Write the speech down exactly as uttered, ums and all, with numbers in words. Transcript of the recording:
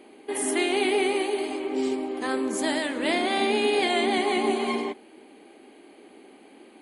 Comes a rain.